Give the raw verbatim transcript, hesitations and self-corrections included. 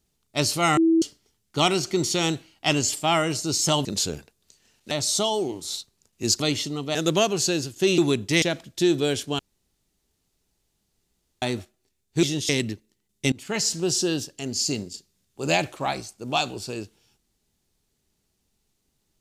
as far as God is concerned and as far as the self is concerned. Their souls is salvation of our. And the Bible says, Ephesians were dead, chapter two, verse one, who shed in trespasses and sins. Without Christ, the Bible says,